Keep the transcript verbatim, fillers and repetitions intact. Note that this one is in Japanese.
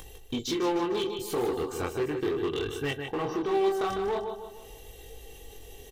一堂に相続させるということですね。この不動産を